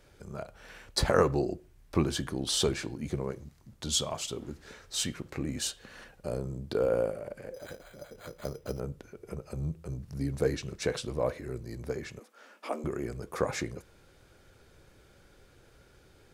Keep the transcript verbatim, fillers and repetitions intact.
In that terrible political, social, economic disaster with secret police and, uh, and, and, and, and, and the invasion of Czechoslovakia and the invasion of Hungary and the crushing of